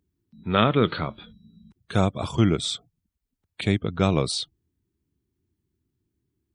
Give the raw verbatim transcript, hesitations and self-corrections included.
Nadelkap, Kap Achilles, Cape Agulhas.